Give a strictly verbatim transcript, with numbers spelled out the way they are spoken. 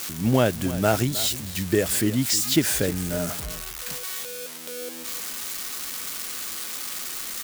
Moi de Marie, d'Hubert Félix Thiéfaine.